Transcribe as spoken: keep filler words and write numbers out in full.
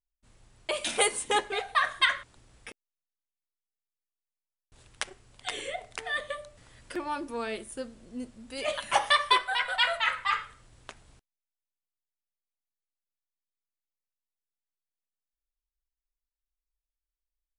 It's a... Come on, boy. It's a bit...